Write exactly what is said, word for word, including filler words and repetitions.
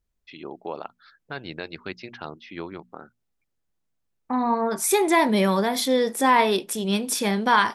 去游过了。那你呢？你会经常去游泳吗？嗯，现在没有，但是在几年前吧，